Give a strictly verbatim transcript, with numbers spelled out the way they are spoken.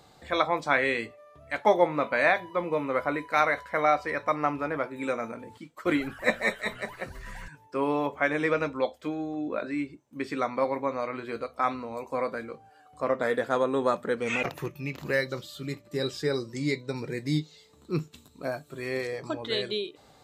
খেলাখন চাই একো গম নাপায়, একদম গম নাপায়, খালি কার খেলা আছে এটার নাম জানে, বাকি গিলা নাজানে, কি কৰিম। তো ফাইনেলি মানে ব্লগটো আজি বেছি লম্বা কৰিব নোৱাৰিলো, যিহেতু কাম নহ'ল। ঘৰত আহিলো, ঘৰত আহি দেখা পালো বাপৰে বেমাৰ ফুটনি পুৰা একদম চুলিত তেল চেল দি একদম ৰেডি, বাপৰে